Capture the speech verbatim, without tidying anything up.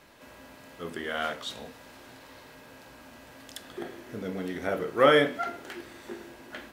of the axle. And then when you have it right,